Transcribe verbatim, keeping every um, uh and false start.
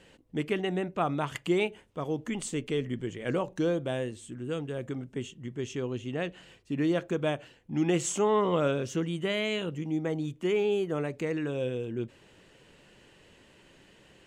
mais qu'elle n'est même pas marquée par aucune séquelle du péché. Alors que ben, le dogme de la communauté du péché originel, c'est de dire que ben, nous naissons euh, solidaires d'une humanité dans laquelle euh, le